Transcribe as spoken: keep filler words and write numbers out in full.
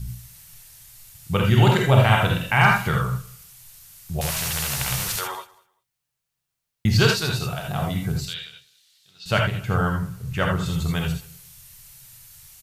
But if you look at what happened after Washington, there was resistance to that. Now, you could say that in the second term of Jefferson's administration,